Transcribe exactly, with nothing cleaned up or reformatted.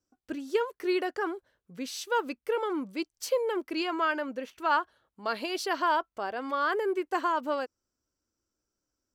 प्रियं क्रीडकं विश्वविक्रमं विच्छिन्नं क्रियमाणं दृष्ट्वा महेशः परमानन्दितः अभवत्।